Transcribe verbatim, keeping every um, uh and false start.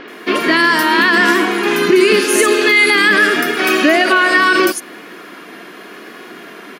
prisionera de balas.